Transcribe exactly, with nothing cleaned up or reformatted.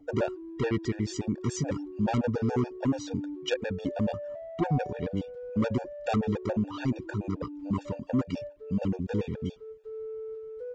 ꯗ ꯇꯦꯔꯤꯇꯔꯤꯁꯤꯡ ꯑꯁꯤꯅ ꯃꯥꯟꯅꯕ ꯂꯣꯜ ꯑꯃꯁꯨꯡ ꯆꯠꯅꯕꯤ ꯑꯃ ꯄꯨꯟꯅ ꯑꯣꯏꯔꯝꯃꯤ, ꯃꯗꯨ ꯇꯥꯃꯤꯂꯀꯝ ꯍꯥꯏꯅ ꯈꯪꯅꯕ ꯃꯐꯝ ꯑꯃꯒꯤ ꯃꯅꯨꯡꯗ ꯂꯩꯔꯝꯃꯤ꯫